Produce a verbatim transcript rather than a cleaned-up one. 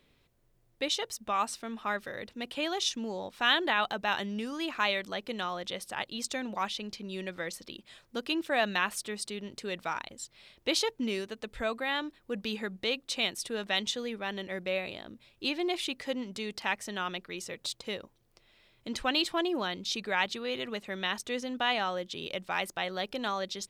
Bishop's boss from Harvard, Michaela Shmuel, found out about a newly hired lichenologist at Eastern Washington University looking for a master's student to advise. Bishop knew that the program would be her big chance to eventually run an herbarium, even if she couldn't do taxonomic research too. In twenty twenty-one, she graduated with her master's in biology, advised by lichenologist